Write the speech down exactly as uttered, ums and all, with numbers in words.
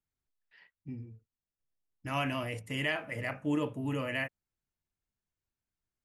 Mm. No, no, este era, era puro, puro, era